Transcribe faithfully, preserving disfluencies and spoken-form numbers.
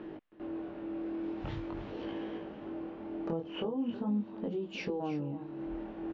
под солнцем речами.